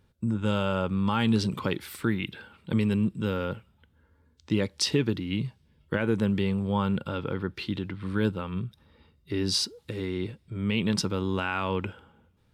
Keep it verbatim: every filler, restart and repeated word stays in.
the mind isn't quite freed. I mean, the the the activity, rather than being one of a repeated rhythm, is a maintenance of a loud